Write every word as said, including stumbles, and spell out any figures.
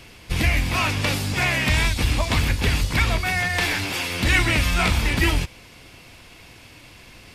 Can't understand what the killer man. Here is something you